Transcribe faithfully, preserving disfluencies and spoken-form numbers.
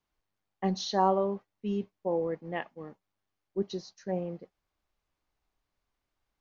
and shallow feed-forward network which is trained